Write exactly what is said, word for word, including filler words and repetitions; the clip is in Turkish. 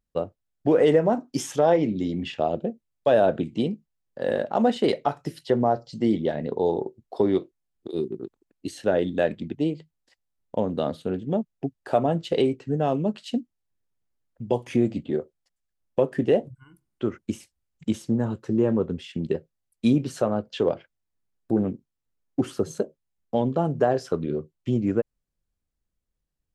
Bu eleman İsrailliymiş abi. Bayağı bildiğin. Ee, ama şey aktif cemaatçi değil yani o koyu e, İsrailler gibi değil. Ondan sonracıma bu Kamança eğitimini almak için Bakü'ye gidiyor. Bakü'de Hı. dur is- ismini hatırlayamadım şimdi. İyi bir sanatçı var. Bunun ustası. Ondan ders alıyor. Bir yıla